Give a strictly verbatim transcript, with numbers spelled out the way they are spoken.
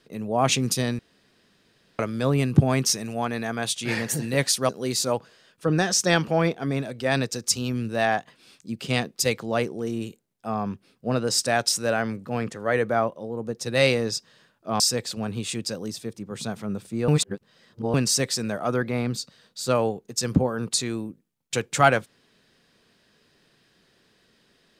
in Washington, about a million points and won in M S G against the Knicks recently. So from that standpoint, I mean, again, it's a team that you can't take lightly. Um, one of the stats that I'm going to write about a little bit today is um, six when he shoots at least fifty percent from the field. Low in six in their other games. So it's important to, to try to